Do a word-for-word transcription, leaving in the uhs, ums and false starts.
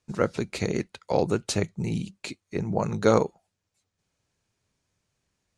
and replicate all the technique in one go.